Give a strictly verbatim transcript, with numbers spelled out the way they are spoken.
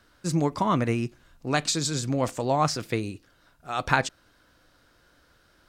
is more comedy. Lexus is more philosophy. Uh, Apache